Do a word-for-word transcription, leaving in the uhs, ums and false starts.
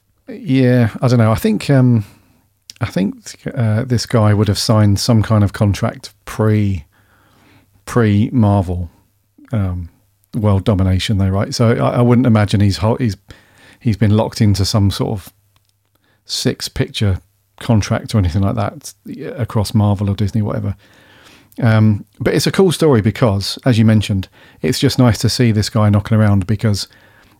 Yeah, I don't know. I think um, I think uh, this guy would have signed some kind of contract pre pre Marvel um, world domination, though, right? So I, I wouldn't imagine he's he's he's been locked into some sort of six picture contract or anything like that across Marvel or Disney, whatever. Um, but it's a cool story because, as you mentioned, it's just nice to see this guy knocking around because